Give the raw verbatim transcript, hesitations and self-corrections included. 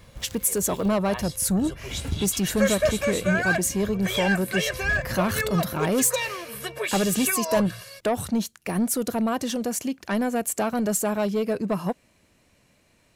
spitzt es auch immer weiter zu, bis die Fünfer-Clique in ihrer bisherigen Form wirklich kracht und reißt. Aber das liest sich dann doch nicht ganz so dramatisch und das liegt einerseits daran, dass Sarah Jäger überhaupt